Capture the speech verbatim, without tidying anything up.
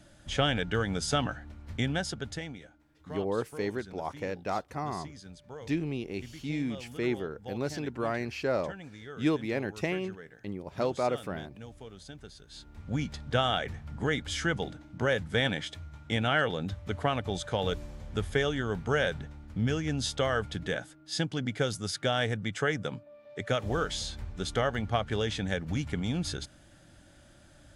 China during the summer. In Mesopotamia. your favorite blockhead dot com. Do me a huge favor and listen to Brian's show. You'll be entertained and you'll help out a friend. No photosynthesis. Wheat died, grapes shriveled, bread vanished. In Ireland, the chronicles call it the failure of bread. Millions starved to death simply because the sky had betrayed them. It got worse. The starving population had weak immune systems.